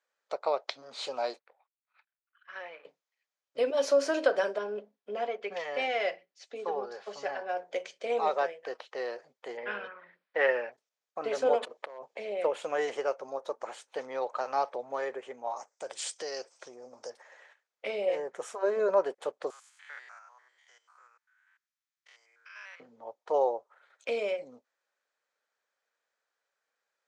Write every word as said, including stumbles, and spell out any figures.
とかは気にしないと。はい。でまあそうするとだんだん慣れてきて、ね、スピードも少し上がってきてみたいな。上がってきてっていう。ええほんでもうちょっと調子のいい日だともうちょっと走ってみようかなと思える日もあったりしてっていうので、えーえーとそういうのでちょっとのと、えー